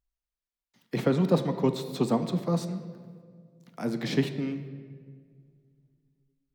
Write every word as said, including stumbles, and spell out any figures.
Ich versuche das mal kurz zusammenzufassen. Also Geschichten